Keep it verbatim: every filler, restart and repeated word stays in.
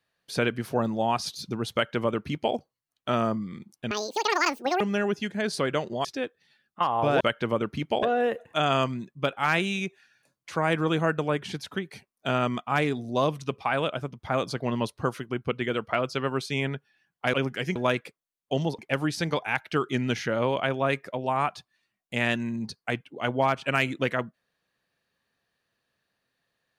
said it before and lost the respect of other people. Um, and I feel like I have a lot of wiggle room there with you guys, so I don't lost it. Oh, but respect of other people. What? Um, but I tried really hard to like Schitt's Creek. Um, I loved the pilot. I thought the pilot's like one of the most perfectly put together pilots I've ever seen. I like, I think like almost every single actor in the show I like a lot. And I I watched and I like I